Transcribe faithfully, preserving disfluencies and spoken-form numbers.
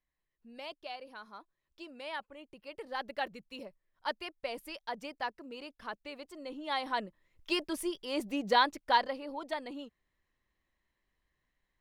ਮੈਂ ਕਹਿ ਰਿਹਾ ਹਾਂ ਕੀ ਮੈਂ ਆਪਣੀ ਟਿਕਟ ਰੱਦ ਕਰ ਦਿੱਤੀ ਹੈ ਅਤੇ ਪੈਸੇ ਅਜੇ ਤੱਕ ਮੇਰੇ ਖਾਤੇ ਵਿੱਚ ਨਹੀਂ ਆਏ ਹਨ। ਕੀ ਤੁਸੀਂ ਇਸ ਦੀ ਜਾਂਚ ਕਰ ਰਹੇ ਹੋ ਜਾਂ ਨਹੀਂ?